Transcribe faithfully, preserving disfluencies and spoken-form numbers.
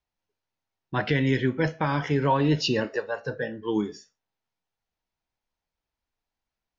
Mae gen i rywbeth bach i roi i ti ar gyfer dy ben-blwydd.